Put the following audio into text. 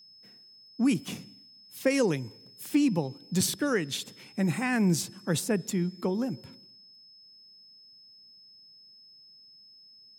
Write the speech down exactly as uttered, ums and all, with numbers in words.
weak, failing, feeble, discouraged, and hands are said to go limp.